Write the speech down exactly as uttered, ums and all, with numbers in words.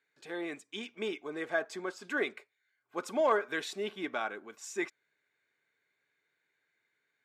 Vegetarians eat meat when they've had too much to drink. What's more, they're sneaky about it with six